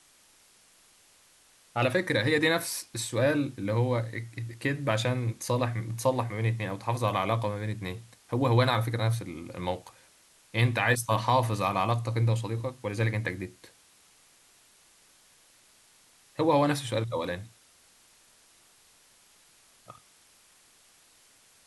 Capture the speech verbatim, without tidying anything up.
على فكرة هي دي نفس السؤال اللي هو كذب عشان تصالح تصلح ما بين اتنين او تحافظ على علاقة ما بين اتنين. هو هو انا على فكرة نفس الموقف. انت عايز تحافظ على علاقتك انت وصديقك ولذلك انت كذبت. هو هو نفس السؤال الاولاني.